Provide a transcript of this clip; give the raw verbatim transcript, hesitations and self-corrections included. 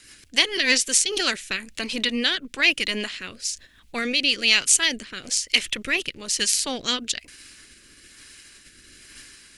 Then there is the singular fact that he did not break it in the house, or immediately outside the house, if to break it was his sole object.